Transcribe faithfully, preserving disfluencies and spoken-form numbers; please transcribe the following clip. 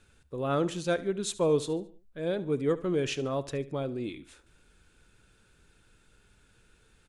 The lounge is at your disposal, and with your permission, I'll take my leave.